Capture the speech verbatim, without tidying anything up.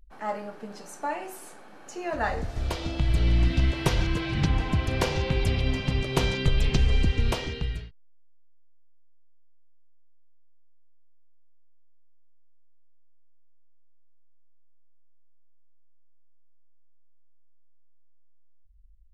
Adding a pinch of spice to your life.